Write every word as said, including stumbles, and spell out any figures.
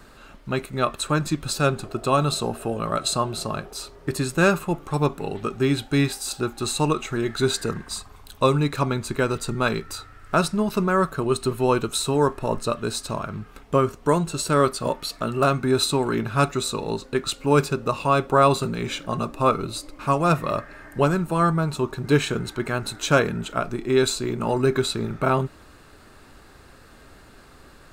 making up twenty percent of the dinosaur fauna at some sites. It is therefore probable that these beasts lived a solitary existence, only coming together to mate. As North America was devoid of sauropods at this time, both Brontoceratops and Lambeosaurine hadrosaurs exploited the high browser niche unopposed. However, when environmental conditions began to change at the Eocene or Oligocene boundary,